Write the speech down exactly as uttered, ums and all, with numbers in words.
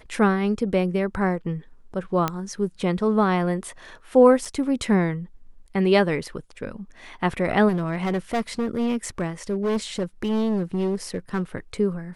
trying to beg their pardon, but was, with gentle violence, forced to return, and the others withdrew, after Elinor had affectionately expressed a wish of being of use or comfort to her.